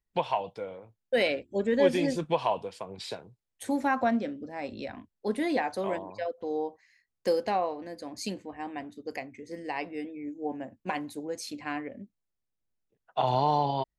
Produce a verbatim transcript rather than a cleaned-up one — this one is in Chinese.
不好的，对，我觉得不一定是不好的方向，出发观点不太一样。我觉得亚洲人比较多得到那种幸福还有满足的感觉，是来源于我们满足了其他人。哦，